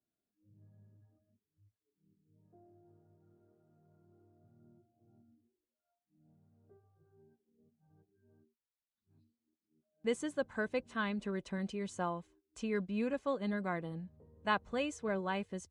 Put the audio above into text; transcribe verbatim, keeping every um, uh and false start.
This is the perfect time to return to yourself, to your beautiful inner garden, that place where life is